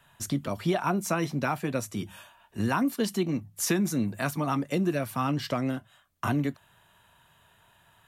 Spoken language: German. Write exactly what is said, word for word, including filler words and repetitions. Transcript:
Es gibt auch hier Anzeichen dafür, dass die langfristigen Zinsen erstmal am Ende der Fahnenstange angekommen sind.